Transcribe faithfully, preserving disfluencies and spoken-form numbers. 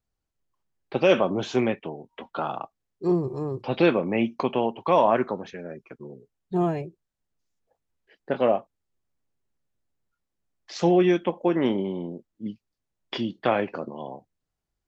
例えば娘ととか、うんうん。例えば姪っ子ととかはあるかもしれないけど、はい。だから、そういうとこに行きたいかな。